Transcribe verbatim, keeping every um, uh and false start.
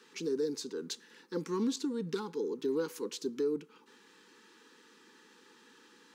unfortunate incident and promised to redouble their efforts to build